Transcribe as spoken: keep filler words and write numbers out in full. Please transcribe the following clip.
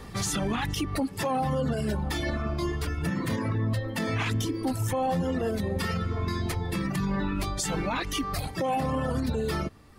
So I keep on falling, I keep on falling, so I keep on falling.